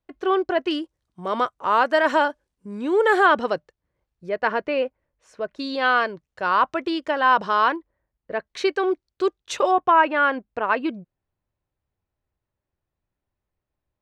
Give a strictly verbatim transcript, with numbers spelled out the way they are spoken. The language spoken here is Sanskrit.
पितॄन् प्रति मम आदरः न्यूनः अभवत्, यतः ते स्वकीयान् कापटिकलाभान् रक्षितुं तुच्छोपायान् प्रायुज्यन्ते।